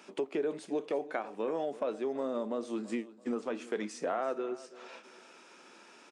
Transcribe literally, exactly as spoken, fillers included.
Eu tô querendo desbloquear o carvão, fazer uma, umas usinas mais diferenciadas.